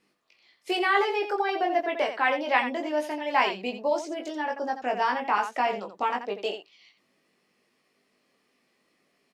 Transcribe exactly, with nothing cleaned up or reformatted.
Finale വീക്കുമായി ബന്ധപ്പെട്ട് കഴിഞ്ഞ രണ്ട് ദിവസങ്ങളിലായി ബിഗ് ബോസ് വീട്ടിൽ നടക്കുന്ന പ്രധാന ടാസ്ക് ആയിരുന്നു പണപ്പെട്ടി.